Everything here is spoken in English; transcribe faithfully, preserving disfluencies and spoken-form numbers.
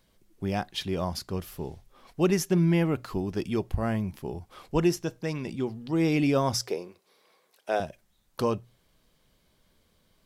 we actually ask God for? What is the miracle that you're praying for? What is the thing that you're really asking uh, God